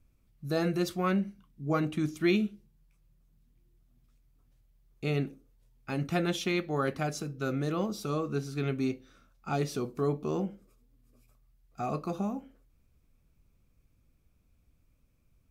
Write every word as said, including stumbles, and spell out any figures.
Then this one, one, two, three, in antenna shape or attached at the middle. So this is going to be isopropyl alcohol.